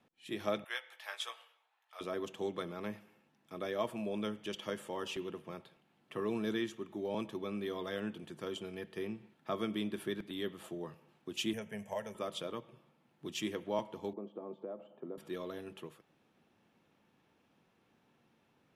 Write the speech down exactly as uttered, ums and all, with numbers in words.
She had great potential, as I was told by many, and I often wonder just how far she would have went. Tyrone Ladies would go on to win the All-Ireland in two thousand eighteen, having been defeated the year before. Would she have been part of that setup? Would she have walked the Hoganstown steps to lift the All-Ireland trophy?